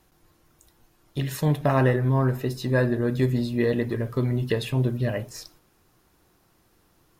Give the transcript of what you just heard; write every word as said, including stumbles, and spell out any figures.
Il fonde parallèlement le Festival de l'audiovisuel et de la communication de Biarritz.